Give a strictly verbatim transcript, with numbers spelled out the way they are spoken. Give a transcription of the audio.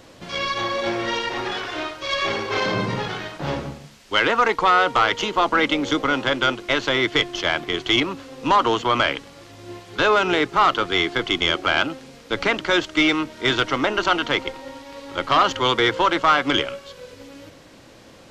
Wherever required by Chief Operating Superintendent S A Fitch and his team, models were made. Though only part of the fifteen-year plan, the Kent Coast scheme is a tremendous undertaking. The cost will be forty-five millions.